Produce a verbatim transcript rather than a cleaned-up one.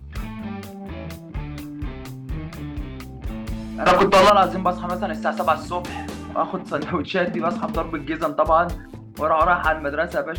انا كنت والله العظيم بصحى مثلا الساعه سبعة الصبح واخد سندوتشاتي، بصحى بضرب الجزم طبعا واروح رايح على المدرسه يا باشا.